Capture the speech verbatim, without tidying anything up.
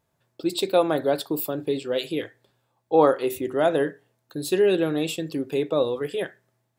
please check out my grad school fund page right here. Or if you'd rather, consider a donation through PayPal over here.